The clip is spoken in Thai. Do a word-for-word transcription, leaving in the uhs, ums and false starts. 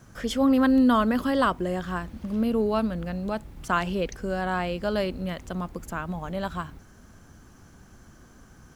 คือช่วงนี้มันนอนไม่ค่อยหลับเลยอะค่ะไม่รู้ว่าเหมือนกันว่าสาเหตุคืออะไรก็เลยเนี่ยจะมาปรึกษาหมอเนี่ยแหละค่ะ